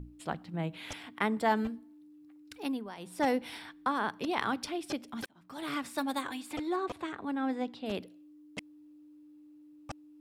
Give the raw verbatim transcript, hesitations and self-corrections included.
it's like to me. And um, anyway, so uh, yeah, I tasted, I thought, I've got to have some of that. I used to love that when I was a kid.